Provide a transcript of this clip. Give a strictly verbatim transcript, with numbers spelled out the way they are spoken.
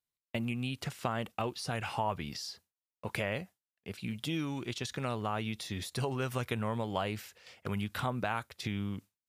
and you need to find outside hobbies, okay? If you do, it's just going to allow you to still live like a normal life. And when you come back to